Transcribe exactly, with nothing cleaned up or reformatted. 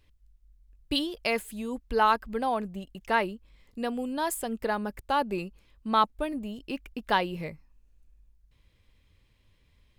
PFU plaque ਬਣਾਉਣ ਦੀ ਇਕਾਈ ਨਮੂਨਾ ਸੰਕ੍ਰਾਮਕਤਾ ਦੇ ਮਾਪਣ ਦੀ ਇੱਕ ਇਕਾਈ ਹੈ।